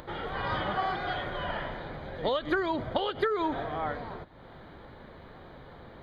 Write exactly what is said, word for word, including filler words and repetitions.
Pull it through, pull it through.